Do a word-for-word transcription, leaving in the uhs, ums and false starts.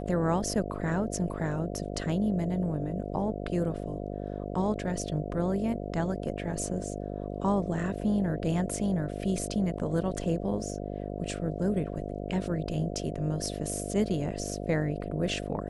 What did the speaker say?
There were also crowds and crowds of tiny men and women, all beautiful, all dressed in brilliant, delicate dresses, all laughing or dancing or feasting at the little tables, which were loaded with every dainty the most fastidious fairy could wish for.